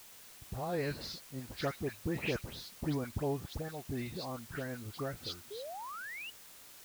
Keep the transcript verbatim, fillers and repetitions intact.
Pius instructed bishops to impose penalties on transgressors.